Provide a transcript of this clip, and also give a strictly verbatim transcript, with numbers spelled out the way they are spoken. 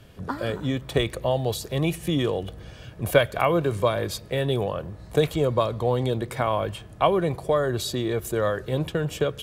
Ah. Uh, you take almost any field. In fact, I would advise anyone thinking about going into college, I would inquire to see if there are internships